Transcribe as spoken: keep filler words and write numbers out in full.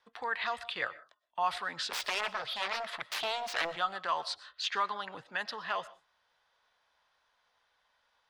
Support Healthcare, offering sustainable healing for teens and young adults struggling with mental health